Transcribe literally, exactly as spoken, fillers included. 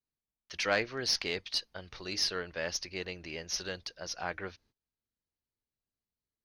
The driver escaped and police are investigating the incident as aggravated